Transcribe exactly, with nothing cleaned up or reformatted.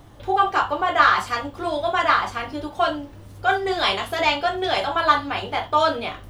ผู้กำกับก็มาด่าฉันครูก็มาด่าฉันคือทุกคนก็เหนื่อยนักแสดงก็เหนื่อยต้องมารันใหม่ตั้งแต่ต้นเนี่ย